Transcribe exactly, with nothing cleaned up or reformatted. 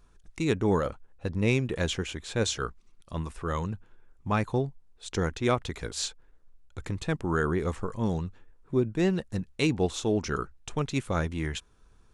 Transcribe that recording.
Theodora had named as her successor on the throne Michael Stratioticus, a contemporary of her own who had been an able soldier twenty-five years.